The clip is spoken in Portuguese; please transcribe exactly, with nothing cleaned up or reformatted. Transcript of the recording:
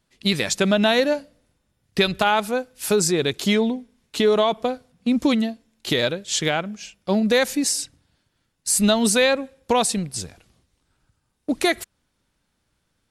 E desta maneira tentava fazer aquilo que a Europa impunha, que era chegarmos a um déficit, se não zero, próximo de zero. O que é que